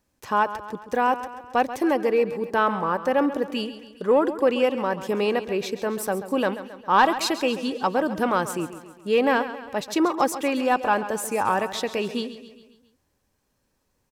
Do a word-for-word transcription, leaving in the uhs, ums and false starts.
थात् पुत्रात् Perth नगरे भूतां मातरं प्रति रोड् कोरियर् माध्यमेन प्रेषितं सङ्कुलं आरक्षकैः अवरुद्धम् आसीत्, येन पश्चिम ऑस्ट्रेलिया प्रान्तस्य आरक्षकैः